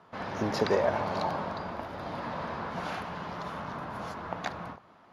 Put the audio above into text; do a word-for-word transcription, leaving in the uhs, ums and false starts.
into there.